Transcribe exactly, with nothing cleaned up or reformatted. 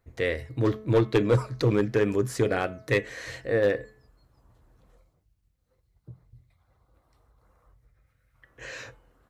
Mol- molto, molto, molto emozionante. Eh,